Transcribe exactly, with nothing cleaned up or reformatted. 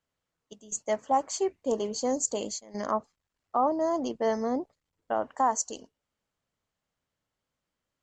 It is the flagship television station of Warner-Liberman Broadcasting.